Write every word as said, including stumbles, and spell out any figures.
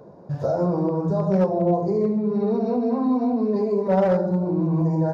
فانتظروا إني معكم من